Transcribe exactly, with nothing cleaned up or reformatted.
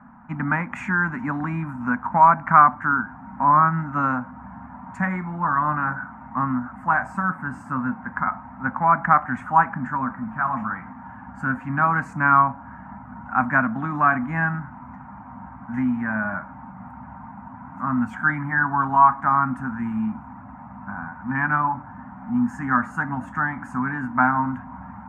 You need to make sure that you leave the quadcopter on the table or on a on the flat surface so that the the quadcopter's flight controller can calibrate. So if you notice now, I've got a blue light again. The uh, on the screen here, we're locked on to the uh, Nano. You can see our signal strength, so it is bound.